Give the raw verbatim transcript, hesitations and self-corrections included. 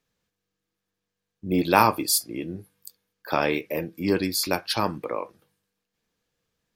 Ni lavis nin kaj eniris la ĉambron.